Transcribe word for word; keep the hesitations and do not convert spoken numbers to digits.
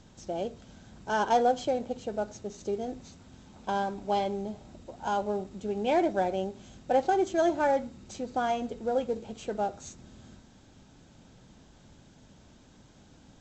today. Uh, I love sharing picture books with students um, when uh, we're doing narrative writing, but I find it's really hard to find really good picture books